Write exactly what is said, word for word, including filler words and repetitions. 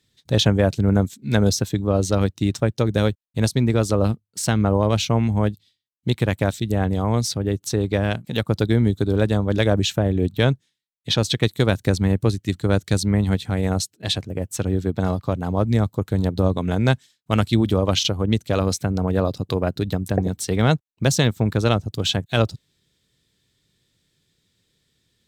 teljesen véletlenül nem, nem összefüggve azzal, hogy ti itt vagytok, de hogy én ezt mindig azzal a szemmel olvasom, hogy mikre kell figyelni ahhoz, hogy egy cége gyakorlatilag önműködő legyen, vagy legalábbis fejlődjön, és az csak egy következmény, egy pozitív következmény, hogyha én azt esetleg egyszer a jövőben el akarnám adni, akkor könnyebb dolgom lenne. Van, aki úgy olvassa, hogy mit kell ahhoz tennem, hogy eladhatóvá tudjam tenni a cégemet. Beszélni fogunk az eladhatóság eladhatóság